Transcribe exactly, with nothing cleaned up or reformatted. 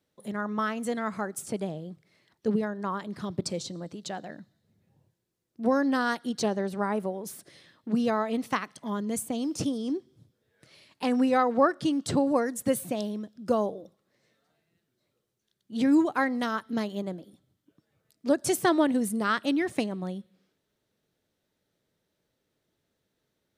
in our minds and our hearts today that we are not in competition with each other. We're not each other's rivals. We are, in fact, on the same team, and we are working towards the same goal. You are not my enemy. Look to someone who's not in your family